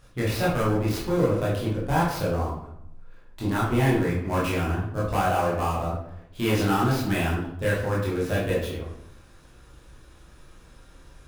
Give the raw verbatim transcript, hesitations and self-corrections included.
Your supper will be spoiled if I keep it back so long. Do not be angry, Morgiana, replied Ali Baba. He is an honest man, therefore do as I bid you.